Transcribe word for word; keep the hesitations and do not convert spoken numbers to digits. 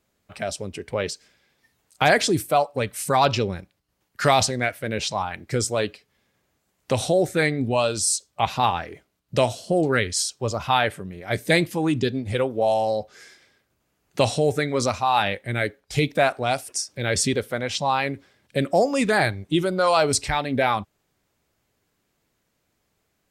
podcast once or twice. I actually felt like fraudulent crossing that finish line because like the whole thing was a high. The whole race was a high for me. I thankfully didn't hit a wall. The whole thing was a high. And I take that left and I see the finish line. And only then, even though I was counting down,